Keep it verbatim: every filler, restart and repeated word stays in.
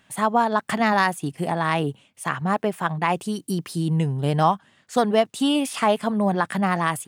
ทราบว่าลัคนาราศีคืออะไรสามารถไปฟังได้ที่ อี พี หนึ่งเลยเนาะส่วนเว็บที่ใช้คำนวณลัคนาราศี